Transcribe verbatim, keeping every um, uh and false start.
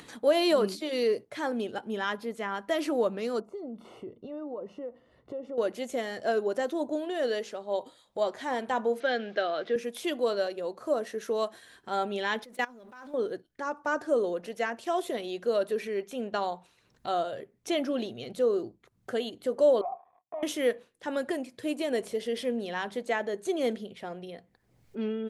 我也有嗯去看米拉米拉之家，但是我没有进去，因为我是就是我之前呃我在做攻略的时候，我看大部分的就是去过的游客是说，呃米拉之家和巴特罗巴巴特罗之家挑选一个就是进到呃建筑里面就可以就够了，但是他们更推荐的其实是米拉之家的纪念品商店。